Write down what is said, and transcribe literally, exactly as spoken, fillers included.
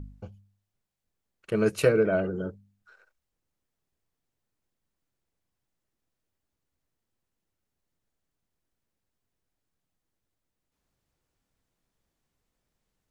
Que no es chévere, la verdad.